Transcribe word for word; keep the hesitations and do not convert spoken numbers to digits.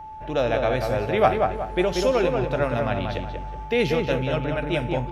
de la cabeza del rival, pero solo le mostraron la amarilla. Tello terminó el primer tiempo